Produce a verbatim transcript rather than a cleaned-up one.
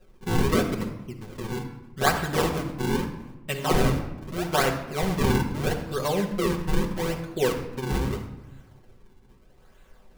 Wash your nose and food, and not food by one day, let your own food three point course.